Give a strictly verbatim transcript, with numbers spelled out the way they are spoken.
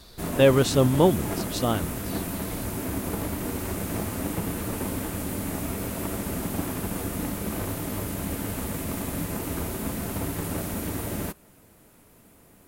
There were some moments of silence.